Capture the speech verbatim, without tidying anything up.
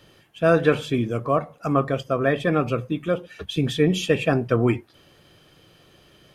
S'ha d'exercir d'acord amb el que estableixen els articles cinc-cents seixanta-vuit.